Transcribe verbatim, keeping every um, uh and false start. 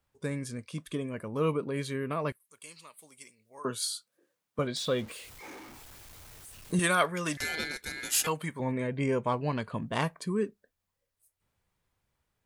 things, and it keeps getting like a little bit lazier. Not like the game's not fully getting worse, but it's like you're not really tell people on the idea of I want to come back to it.